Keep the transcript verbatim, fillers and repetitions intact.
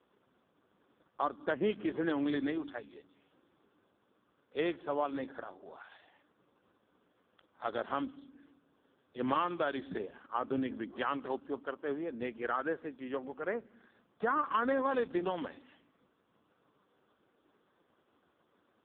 और कहीं किसी ने उंगली नहीं उठाई है जी, एक सवाल नहीं खड़ा हुआ है। अगर हम ईमानदारी से आधुनिक विज्ञान का उपयोग करते हुए नेक इरादे से चीजों को करें, क्या आने वाले दिनों में